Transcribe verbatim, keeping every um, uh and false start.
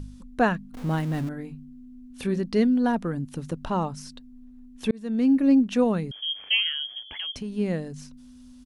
Back, my memory, through the dim labyrinth of the past, through the mingling joys of years,